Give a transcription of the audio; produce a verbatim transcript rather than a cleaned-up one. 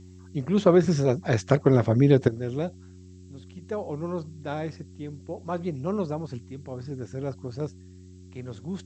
incluso a veces a, a estar con la familia, tenerla, nos quita o no nos da ese tiempo, más bien no nos damos el tiempo a veces de hacer las cosas que nos gustan